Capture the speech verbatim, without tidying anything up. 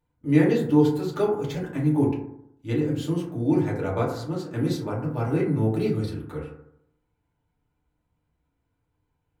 میٲنِس دوستس گوٚو أچھن انہِ گوٚٹ ییٚلہ أمۍ سٕنٛز کور حیدرآبادس منٛز أمس وننہٕ ورٲے نوکری حٲصل کٔر۔